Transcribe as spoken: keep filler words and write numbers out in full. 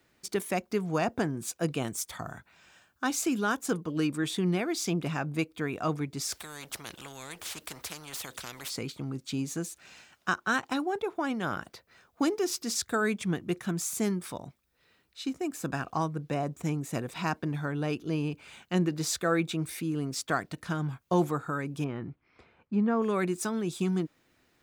effective weapons against her. I see lots of believers who never seem to have victory over discouragement, Lord. She continues her conversation with Jesus. I, I wonder why not. When does discouragement become sinful? She thinks about all the bad things that have happened to her lately, and the discouraging feelings start to come over her again. You know, Lord, it's only human